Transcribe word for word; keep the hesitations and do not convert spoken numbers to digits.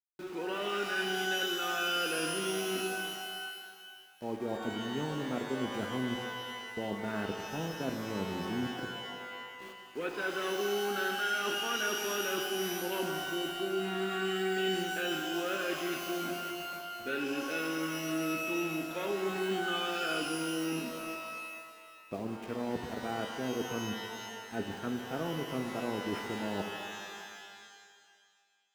آیا قدیمیان مردم جهان با مردها در میانید و تذرون ما خلق لكم ربكم من ازواجكم بل انتم قوم عادون و آنچه را پروردگارتان از همسرانتان برای شما